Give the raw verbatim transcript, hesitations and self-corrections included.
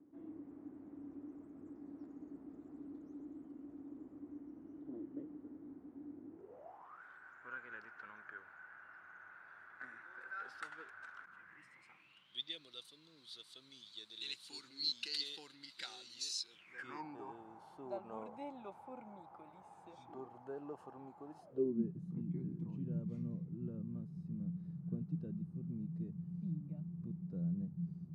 Ora che l'hai detto non più. Eh, sto Vediamo la famosa famiglia delle, delle formiche formicalis. Dal bordello formicolis. Bordello formicolis dove si giravano la massima quantità di formiche puttane.